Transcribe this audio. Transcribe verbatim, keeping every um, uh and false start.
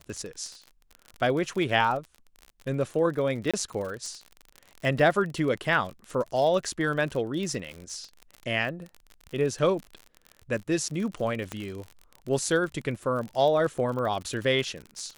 hypothesis, by which we have, in the foregoing discourse, endeavored to account for all experimental reasonings, and it is hoped that this new point of view will serve to confirm all our former observations.